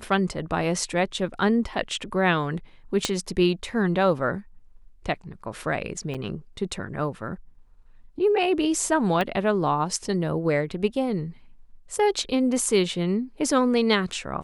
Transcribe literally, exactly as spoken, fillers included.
fronted by a stretch of untouched ground which is to be turned over, technical phrase meaning to turn over, you may be somewhat at a loss to know where to begin. Such indecision is only natural,